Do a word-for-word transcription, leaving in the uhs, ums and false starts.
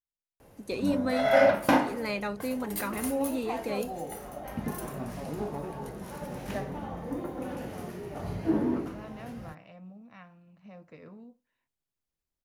Chị Diêm My, là đầu tiên mình cần phải mua gì á chị? Nếu mà em muốn ăn theo kiểu